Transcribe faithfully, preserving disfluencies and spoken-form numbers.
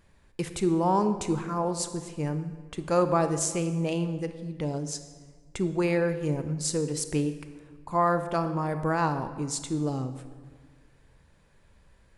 If to long to house with him, to go by the same name that he does, to wear him, so to speak, carved on my brow is to love.